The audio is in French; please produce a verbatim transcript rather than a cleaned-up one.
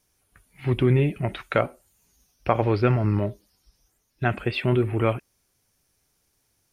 Vous donnez, en tout cas, par vos amendements, l'impression de vouloir